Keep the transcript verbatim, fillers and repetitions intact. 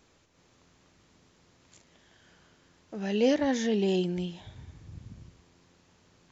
валера желейный